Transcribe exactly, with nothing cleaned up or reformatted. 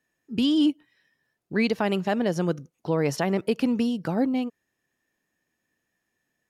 be redefining feminism with Gloria Steinem. It can be gardening.